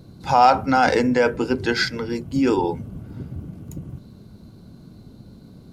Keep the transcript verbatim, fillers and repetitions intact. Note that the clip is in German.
Partner in der britischen Regierung.